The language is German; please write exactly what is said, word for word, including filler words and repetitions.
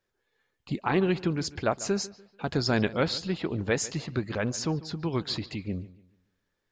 Die Einrichtung des Platzes hatte seine östliche und westliche Begrenzung zu berücksichtigen.